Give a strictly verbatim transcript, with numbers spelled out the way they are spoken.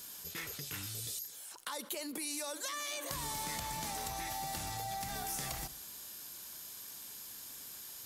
I can be your lighthouse.